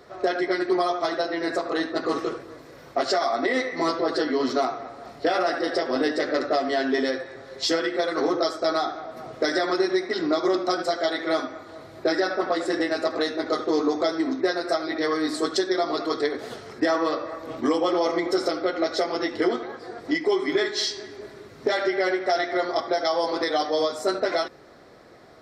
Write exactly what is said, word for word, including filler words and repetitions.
त्या ठिकाणी तुम्हाला फायदा देण्याचा प्रयत्न करतोय। अशा अनेक महत्त्वाच्या योजना या राज्याच्या भल्याच्या करता आम्ही आणलेल्या आहेत। शहरीकरण होत असताना त्याच्यामध्ये देखील नगरोत्थानचा कार्यक्रम त्याच्यातनं पैसे देण्याचा प्रयत्न करतो। लोकांनी उद्यानं चांगली ठेवावी, स्वच्छतेला महत्त्व ठेव द्यावं, ग्लोबल वॉर्मिंगचं संकट लक्षामध्ये घेऊन इको विलेज त्या ठिकाणी कार्यक्रम आपल्या गावामध्ये राबवावा। संत